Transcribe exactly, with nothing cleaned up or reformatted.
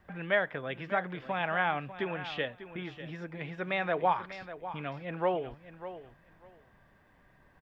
Captain America. Like, he's not gonna be flying around doing shit. He's he's a he's a man that walks, you know, and rolls.